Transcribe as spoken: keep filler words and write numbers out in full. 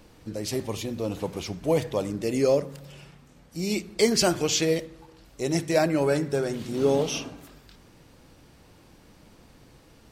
el treinta y seis por ciento de nuestro presupuesto al interior, y en San José, en este año veinte veintidós,